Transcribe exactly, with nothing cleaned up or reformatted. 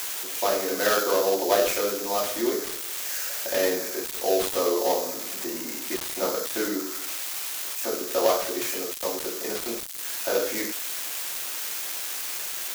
playing in America on all the late shows in the last few weeks, and it's also on the disc number two, shows the deluxe edition of Songs of Innocence. Had a few